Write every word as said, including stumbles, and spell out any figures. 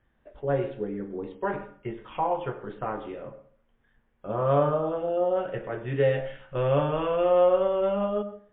place where your voice breaks. It's called your presagio. Uh, if I do that, uh,